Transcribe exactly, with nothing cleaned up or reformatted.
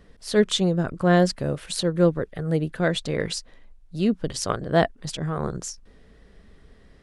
searching about Glasgow for Sir Gilbert and Lady Carstairs. You put us on to that, Mister Hollins."